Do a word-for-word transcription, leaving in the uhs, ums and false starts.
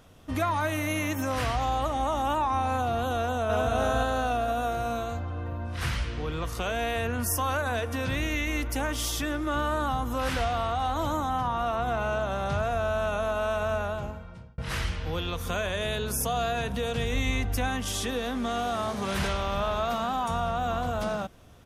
قاعد ذراعه والخيل صدري تهشم ضلاعه والخيل صدري تهشم ضلاعه